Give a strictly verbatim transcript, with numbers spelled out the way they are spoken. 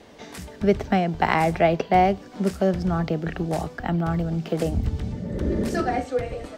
with my bad right leg because I was not able to walk. I'm not even kidding. So guys, today is